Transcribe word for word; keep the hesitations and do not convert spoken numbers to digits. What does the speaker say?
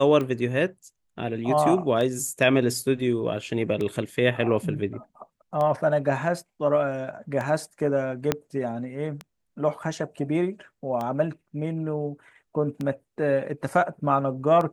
تصور فيديوهات على اليوتيوب اه وعايز تعمل استوديو عشان يبقى الخلفية حلوة في الفيديو. اه فانا جهزت طر- جهزت كده، جبت يعني ايه لوح خشب كبير وعملت منه. كنت مت... اتفقت مع نجار